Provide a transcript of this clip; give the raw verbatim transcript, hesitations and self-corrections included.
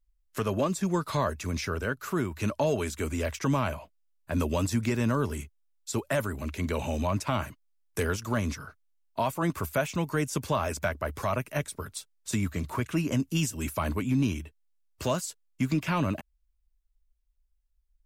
For the ones who work hard to ensure their crew can always go the extra mile, and the ones who get in early so everyone can go home on time, there's Grainger, offering professional-grade supplies backed by product experts so you can quickly and easily find what you need. Plus, you can count on